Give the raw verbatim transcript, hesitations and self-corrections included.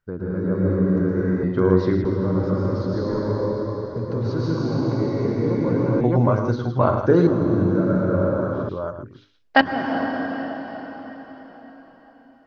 del medio ambiente. Yo sigo con esa sensación. Entonces, como que uno pone un poco más de su parte y intentar ayudarlos.